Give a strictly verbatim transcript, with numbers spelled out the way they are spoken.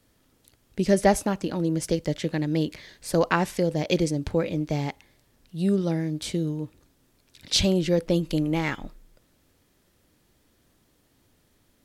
because that's not the only mistake that you're going to make. So I feel that it is important that you learn to change your thinking now.